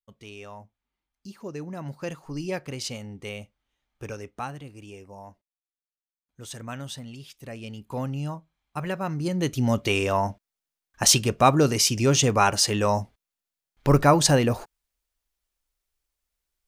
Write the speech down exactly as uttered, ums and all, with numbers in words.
Timoteo, hijo de una mujer judía creyente, pero de padre griego. Los hermanos en Listra y en Iconio hablaban bien de Timoteo, así que Pablo decidió llevárselo. Por causa de los